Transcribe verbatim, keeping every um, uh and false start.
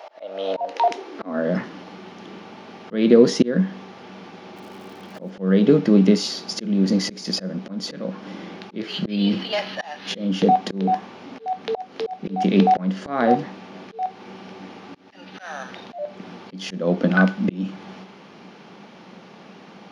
I mean our radios here. So for radio two, it is still using sixty-seven point zero. If we change it to eighty-eight point five, it should open up the